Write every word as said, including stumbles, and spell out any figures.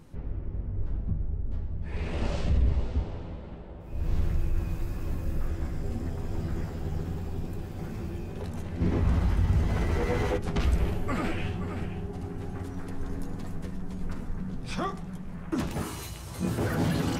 Huh?